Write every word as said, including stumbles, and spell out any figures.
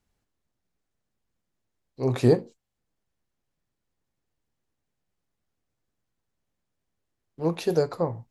Ok. Ok, d'accord.